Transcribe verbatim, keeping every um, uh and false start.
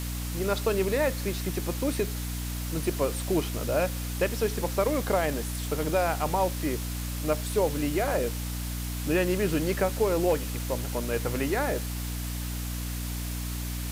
ни на что не влияет, психически, типа, тусит, ну, типа, скучно, да? Ты описываешь, типа, вторую крайность, что когда Амалфи на все влияет, но я не вижу никакой логики в том, как он на это влияет,